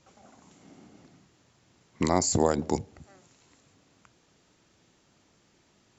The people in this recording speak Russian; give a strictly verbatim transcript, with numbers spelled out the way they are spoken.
на свадьбу